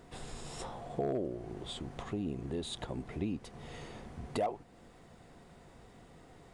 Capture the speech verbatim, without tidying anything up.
whole, supreme, this complete doubt